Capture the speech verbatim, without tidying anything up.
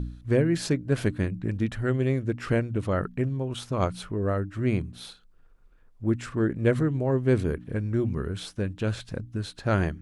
very significant in determining the trend of our inmost thoughts were our dreams, which were never more vivid and numerous than just at this time.